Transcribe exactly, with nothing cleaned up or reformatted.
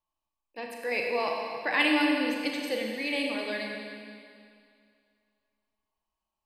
That's great. Well, for anyone who's interested in reading or learning